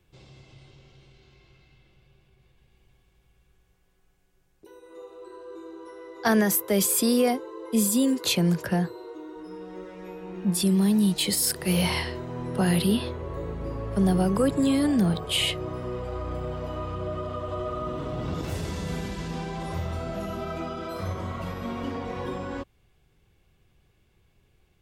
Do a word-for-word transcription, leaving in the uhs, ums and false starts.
Анастасия Зинченко. Демоническое пари в новогоднюю ночь.